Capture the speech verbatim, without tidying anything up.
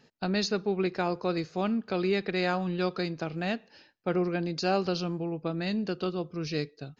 A més de publicar el codi font, calia crear un lloc a Internet per organitzar el desenvolupament de tot el projecte.